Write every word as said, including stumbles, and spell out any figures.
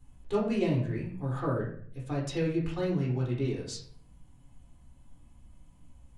Don't be angry or hurt if I tell you plainly what it is.